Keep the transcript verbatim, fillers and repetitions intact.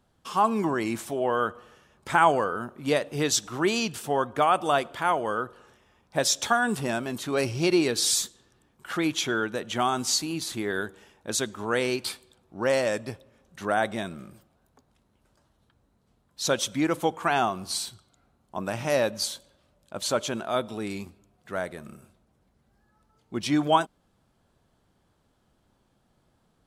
hungry for power, yet his greed for godlike power has turned him into a hideous creature that John sees here as a great red dragon. Such beautiful crowns on the heads of such an ugly dragon. Would you want